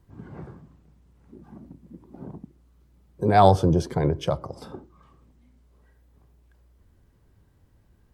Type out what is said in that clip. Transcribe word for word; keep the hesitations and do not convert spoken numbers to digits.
And Allison just kind of chuckled.